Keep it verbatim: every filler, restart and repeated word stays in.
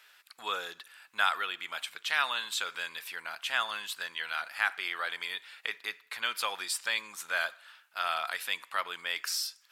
would not really be much of a challenge. So then if you're not challenged, then you're not happy, right? I mean, it, it, it connotes all these things that uh, I think probably makes